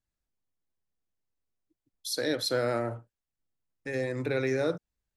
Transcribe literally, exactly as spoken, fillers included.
sé, o sea, en realidad.